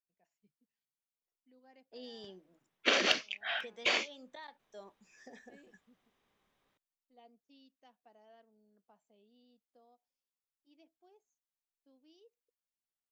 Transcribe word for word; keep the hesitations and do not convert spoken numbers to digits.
casi lugares para... Y que te llegue intacto. Sí. Lanchitas para dar un paseíto. Y después subís